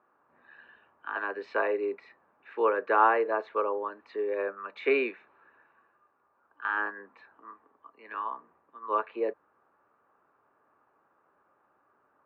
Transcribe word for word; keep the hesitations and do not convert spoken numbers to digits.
And I decided before I die, that's what I want to um, achieve. And, um, you know, I'm, I'm lucky I